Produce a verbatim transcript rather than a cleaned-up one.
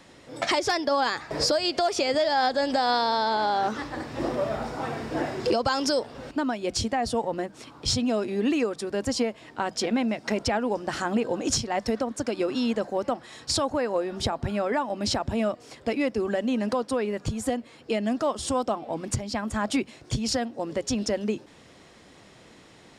还算多啦，所以多写这个真的有帮助。那么也期待说，我们心有余力有足的这些啊、呃、姐妹们可以加入我们的行列，我们一起来推动这个有意义的活动，受惠我们小朋友，让我们小朋友的阅读能力能够做一个提升，也能够缩短我们城乡差距，提升我们的竞争力。